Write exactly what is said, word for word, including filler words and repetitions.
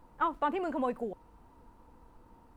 เอ้าตอนที่มึงขโมยกู